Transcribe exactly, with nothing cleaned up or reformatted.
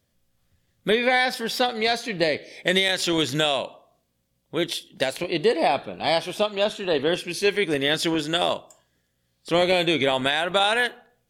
Maybe I asked for something yesterday and the answer was no, which that's what it did happen. I asked for something yesterday very specifically and the answer was no. So what am I going to do? Get all mad about it?